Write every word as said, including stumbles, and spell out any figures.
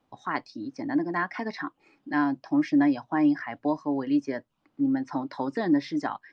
话题，简单的跟大家开个场。那同时呢，也欢迎海波和伟丽姐，你们从投资人的视角